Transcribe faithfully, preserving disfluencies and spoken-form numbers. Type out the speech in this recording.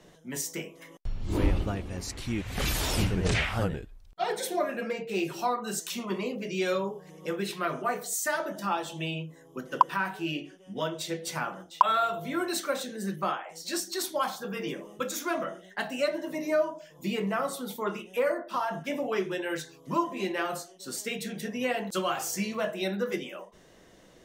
mistake. Way of life has Q, even in a hundred. I just wanted to make a harmless Q and A video in which my wife sabotaged me with the Paqui One Chip Challenge. Uh, viewer discretion is advised. Just, just watch the video. But just remember, at the end of the video, the announcements for the AirPod giveaway winners will be announced, so stay tuned to the end. So I'll see you at the end of the video.